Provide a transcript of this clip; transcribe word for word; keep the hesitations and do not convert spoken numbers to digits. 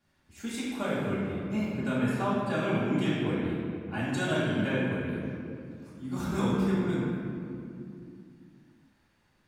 휴식할 권리, 네. 그 다음에 사업장을 옮길 권리, 안전하게 일할 권리. 이거는 어떻게 보면